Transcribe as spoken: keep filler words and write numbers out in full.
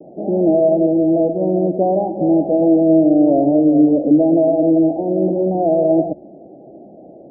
آتنا من لدنك رحمة وهيئ لنا من أمرنا